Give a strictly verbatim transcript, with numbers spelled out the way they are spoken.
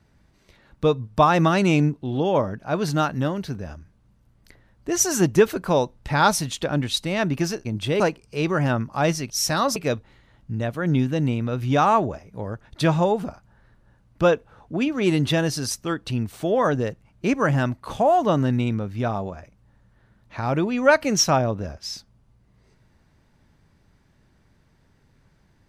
But by my name, Lord, I was not known to them. This is a difficult passage to understand because it, in Jacob, like Abraham, Isaac, sounds like Jacob never knew the name of Yahweh or Jehovah. But we read in Genesis thirteen four that Abraham called on the name of Yahweh. How do we reconcile this?